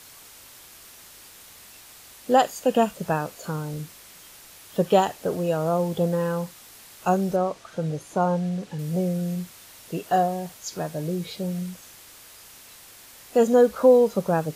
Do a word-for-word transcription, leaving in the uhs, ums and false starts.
Let's forget about time, forget that we are older now, undock from the sun and moon, the earth's revolutions. There's no call for gravity